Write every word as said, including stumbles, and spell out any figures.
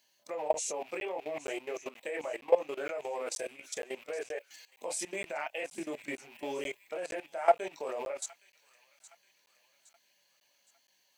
promosso un primo convegno sul tema Il mondo del lavoro e servizi alle imprese, possibilità e sviluppi futuri, presentato in collaborazione